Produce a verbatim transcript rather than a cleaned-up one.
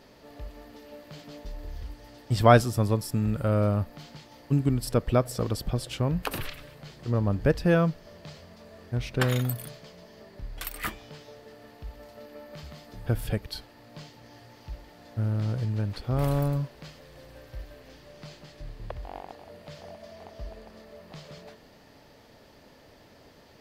Ich weiß, es ist ansonsten äh, ungenützter Platz, aber das passt schon. Nehmen wir mal ein Bett her. Herstellen. Perfekt. Äh, Inventar.